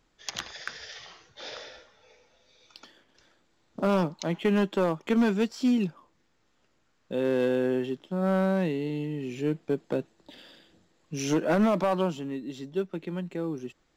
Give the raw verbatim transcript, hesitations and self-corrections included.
Ah, un Kelotor, que me veut-il? Euh, j'ai toi et je peux pas... Je... Ah non, pardon, j'ai deux Pokémon K O, je suis...